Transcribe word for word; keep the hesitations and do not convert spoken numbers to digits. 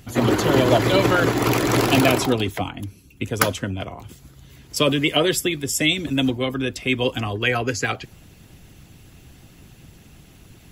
some material left over, and that's really fine because I'll trim that off. So I'll do the other sleeve the same, and then we'll go over to the table and I'll lay all this out.